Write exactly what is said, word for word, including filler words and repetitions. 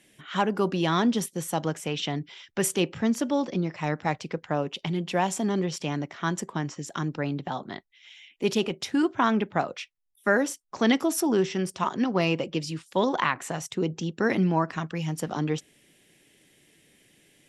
how to go beyond just the subluxation, but stay principled in your chiropractic approach and address and understand the consequences on brain development. They take a two-pronged approach. First, clinical solutions taught in a way that gives you full access to a deeper and more comprehensive understanding